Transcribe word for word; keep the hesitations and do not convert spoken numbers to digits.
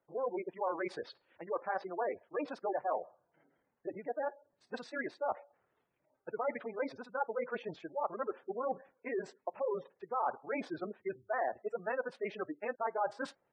Worldly if you are a racist and you are passing away. Racists go to hell. Do you get that? This is serious stuff. A divide between races. This is not the way Christians should walk. Remember, the world is opposed to God. Racism is bad. It's a manifestation of the anti-God system.